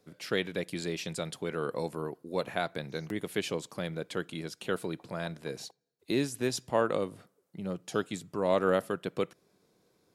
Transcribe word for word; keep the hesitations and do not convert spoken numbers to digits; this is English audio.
traded accusations on Twitter over what happened, and Greek officials claim that Turkey has carefully planned this. Is this part of, you know, Turkey's broader effort to put